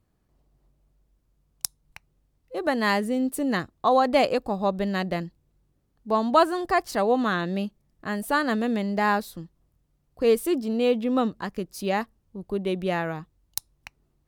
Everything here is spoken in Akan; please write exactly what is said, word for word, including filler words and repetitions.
Ebɛ na adze nti na ɔwɔ dɛ ekɔ hɔ benadan. Bɔ mbɔdzen ka kyerɛ wo maame ansaana memenda aso. Kwesi gye n'edwuma mu akatua wɔ kuda biara.